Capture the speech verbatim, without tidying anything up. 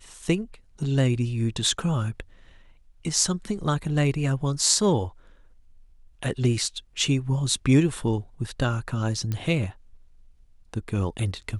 think the lady you describe is something like a lady I once saw. At least she was beautiful with dark eyes and hair." The girl ended